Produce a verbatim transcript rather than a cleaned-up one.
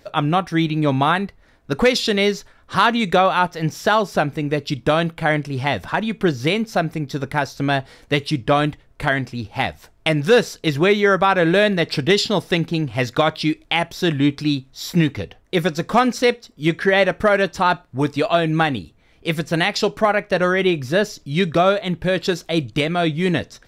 I'm not reading your mind. The question is, how do you go out and sell something that you don't currently have? How do you present something to the customer that you don't currently have? And this is where you're about to learn that traditional thinking has got you absolutely snookered. If it's a concept, you create a prototype with your own money. If it's an actual product that already exists, you go and purchase a demo unit.